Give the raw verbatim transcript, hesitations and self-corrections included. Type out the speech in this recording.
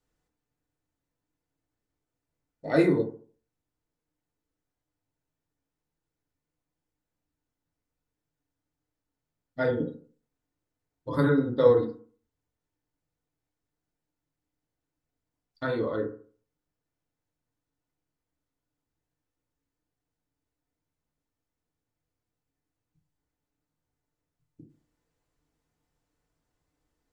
ايوه. ايوه، واخد الدوري. ايوه ايوه.